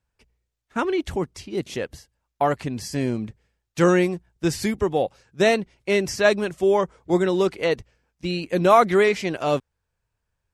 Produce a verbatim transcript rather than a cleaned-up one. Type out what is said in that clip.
How many tortilla chips are consumed during the Super Bowl? Then in segment four, we're going to look at the inauguration of